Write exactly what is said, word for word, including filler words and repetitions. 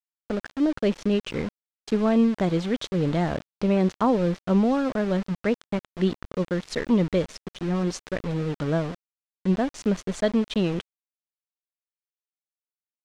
From a commonplace nature to one that is richly endowed demands always a more or less breakneck leap over a certain abyss which yawns threateningly below, and thus must the sudden change